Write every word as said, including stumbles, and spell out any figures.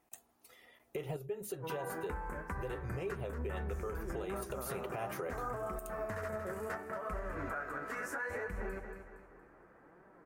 It has been suggested that it may have been the birthplace of Saint Patrick.